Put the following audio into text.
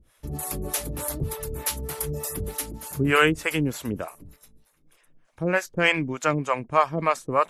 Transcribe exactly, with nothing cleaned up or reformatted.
브이오에이 세계뉴스입니다. 팔레스타인 무장정파 하마스와